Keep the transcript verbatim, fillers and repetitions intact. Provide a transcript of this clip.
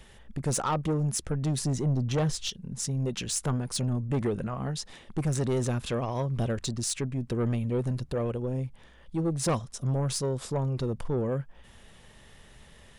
because opulence produces indigestion, seeing that your stomachs are no bigger than ours, because it is, after all, better to distribute the remainder than to throw it away. You exult, a morsel flung to the poor.